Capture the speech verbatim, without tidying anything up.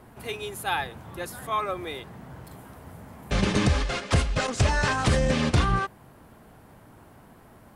thing inside. Just follow me. Don't stop it.